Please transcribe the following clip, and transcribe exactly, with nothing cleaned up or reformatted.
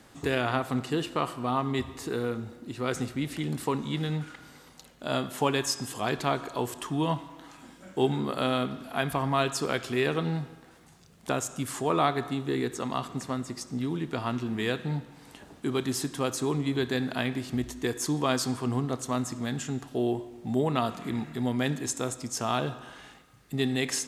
Der Herr von Kirchbach war mit, ich weiß nicht wie vielen von Ihnen, vorletzten Freitag auf Tour, um einfach mal zu erklären, dass die Vorlage, die wir jetzt am achtundzwanzigsten Juli behandeln werden, über die Situation, wie wir denn eigentlich mit der Zuweisung von hundertzwanzig Menschen pro Monat, im, im Moment ist das die Zahl, in den nächsten